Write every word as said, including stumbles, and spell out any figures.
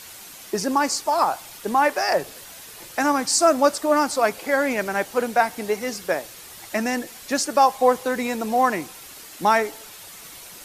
is in my spot, in my bed. And I'm like, son, what's going on? So I carry him and I put him back into his bed. And then just about four thirty in the morning, my